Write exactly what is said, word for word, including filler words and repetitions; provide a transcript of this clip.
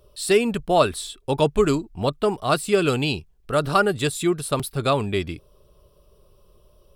Saint Paul's ఒకప్పుడు మొత్తం ఆసియాలోని ప్రధాన జెస్యూట్ సంస్థగా ఉండేది.